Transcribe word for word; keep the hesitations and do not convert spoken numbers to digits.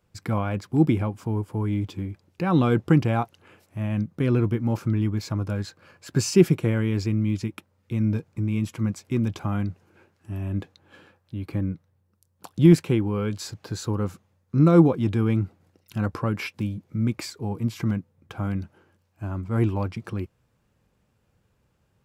These guides will be helpful for you to download, print out, and be a little bit more familiar with some of those specific areas in music, in the in the instruments, in the tone, and you can use keywords to sort of know what you're doing and approach the mix or instrument tone um, very logically.